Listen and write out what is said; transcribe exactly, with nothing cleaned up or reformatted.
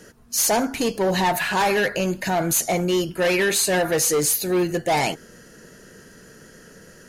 Some people have higher incomes and need greater services through the bank.